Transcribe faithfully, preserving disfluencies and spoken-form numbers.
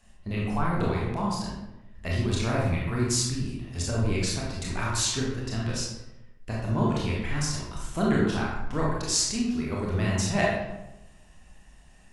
and inquired the way to Boston, that he was driving at great speed, as though he expected to outstrip the tempest, that the moment he had passed him, a thunderclap broke distinctly over the man's head.